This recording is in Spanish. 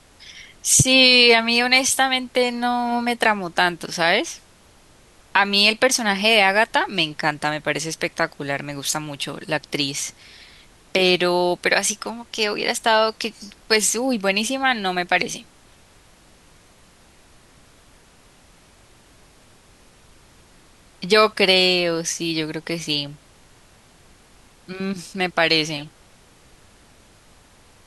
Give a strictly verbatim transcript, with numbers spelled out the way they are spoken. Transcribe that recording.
Sí, a mí honestamente no me tramó tanto, ¿sabes? A mí el personaje de Agatha me encanta, me parece espectacular, me gusta mucho la actriz, pero, pero así como que hubiera estado que, pues, uy, buenísima, no me parece. Yo creo, sí, yo creo que sí. Mm, me parece.